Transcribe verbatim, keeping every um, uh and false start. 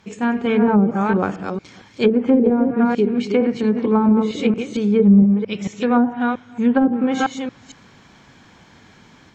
seksen TL havası var. elli TL artmış, yetmiş TL'sini kullanmış, eksi yirmi eksisi var. yüz altmış